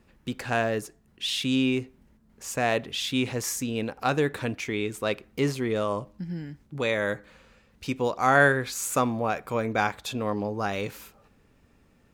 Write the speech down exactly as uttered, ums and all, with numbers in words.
because she said she has seen other countries like Israel mm-hmm. where people are somewhat going back to normal life,